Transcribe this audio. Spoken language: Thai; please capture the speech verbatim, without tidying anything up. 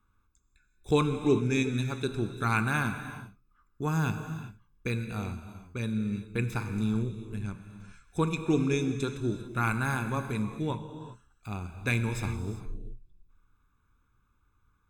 คนกลุ่มหนึ่งนะครับจะถูกตราหน้าว่าเป็นเอ่อเป็นเป็นสามนิ้วนะครับคนอีกกลุ่มหนึ่งจะถูกตราหน้าว่าเป็นพวกไดโนเสาร์